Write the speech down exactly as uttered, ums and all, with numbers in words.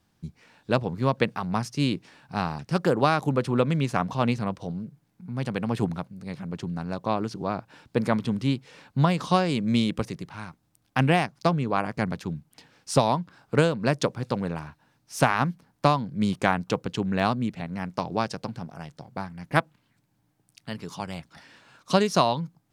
แล้วผมคิดว่าเป็นอัมมัสที่ถ้าเกิดว่าคุณประชุมแล้วไม่มีสามข้อนี้สำหรับผมไม่จำเป็นต้องประชุมครับในการประชุมนั้นแล้วก็รู้สึกว่าเป็นการประชุมที่ไม่ค่อยมีประสิทธิภาพอันแรกต้องมีวาระการประชุมสองเริ่มและจบให้ตรงเวลาสามต้องมีการจบประชุมแล้วมีแผนงานต่อว่าจะต้องทำอะไรต่อบ้างนะครับนั่นคือข้อแรกข้อที่สอง